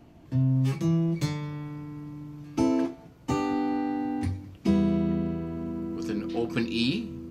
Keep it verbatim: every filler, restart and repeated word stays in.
with an open E.